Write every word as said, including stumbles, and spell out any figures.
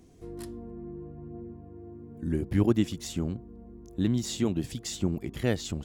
Le Bureau des fictions, l'émission de fiction et création